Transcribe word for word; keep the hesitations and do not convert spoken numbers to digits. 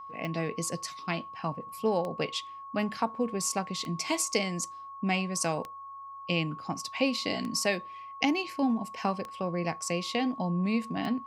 Endo is a tight pelvic floor, which when coupled with sluggish intestines may result in constipation. So any form of pelvic floor relaxation or movement